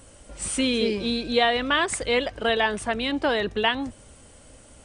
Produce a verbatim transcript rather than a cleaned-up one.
Sí, sí. Y, y además el relanzamiento del plan